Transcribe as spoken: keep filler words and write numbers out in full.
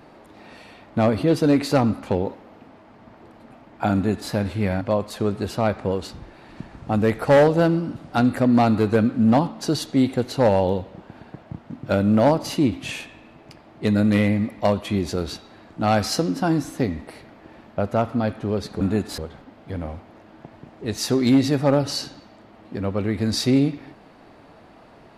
Now here's an example, and it said here about two disciples. And they called them and commanded them not to speak at all, uh, nor teach in the name of Jesus. Now I sometimes think that that might do us good. It's good, you know. It's so easy for us, you know, but we can see